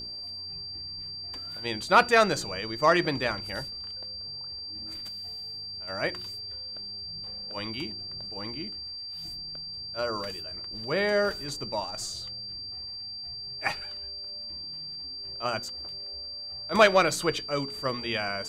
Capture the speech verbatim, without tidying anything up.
I mean, it's not down this way. We've already been down here. Alright. Boingy. Boingy. Alrighty then. Where is the boss? Oh, that's... I might want to switch out from the uh,